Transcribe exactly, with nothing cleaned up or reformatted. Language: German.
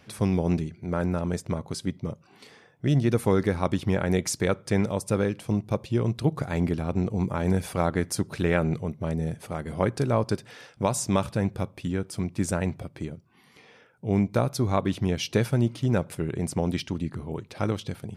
von Mondi. Mein Name ist Markus Wittmer. Wie in jeder Folge habe ich mir eine Expertin aus der Welt von Papier und Druck eingeladen, um eine Frage zu klären. Und meine Frage heute lautet: Was macht ein Papier zum Designpapier? Und dazu habe ich mir Stefanie Kienapfel ins Mondi-Studio geholt. Hallo Stefanie.